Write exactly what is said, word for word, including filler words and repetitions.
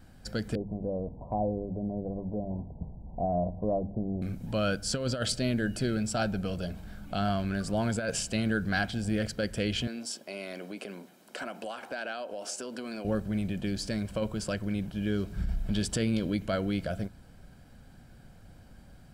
Expectations are higher than they've ever been uh, for our team, but so is our standard too inside the building. Um, and as long as that standard matches the expectations and we can kind of block that out while still doing the work we need to do, staying focused like we need to do, and just taking it week by week, I think